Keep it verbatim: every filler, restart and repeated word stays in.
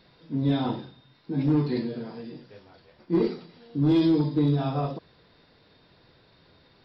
nhà là nhiều tiền là gì? Ý nhiều tiền nhà